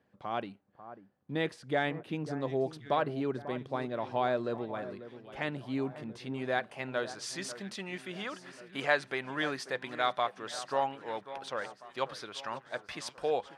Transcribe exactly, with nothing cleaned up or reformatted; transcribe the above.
Party. Party. Next game, Kings and the Hawks. Bud Hield has been playing at a higher level lately. Can Hield continue that? Can those assists continue for Hield? He has been really stepping it up after a strong, or sorry, the opposite of strong, a piss poor